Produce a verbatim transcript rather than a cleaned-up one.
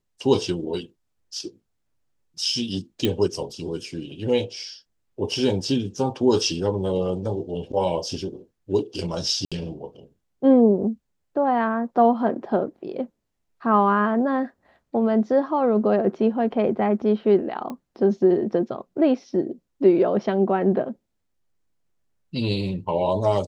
土耳其我是是一定会找机会去，因为我之前其实在土耳其他们的那个文化，其实我我也蛮吸引我的。嗯，对啊，都很特别。好啊，那我们之后如果有机会可以再继续聊，就是这种历史旅游相关的。嗯，好啊，那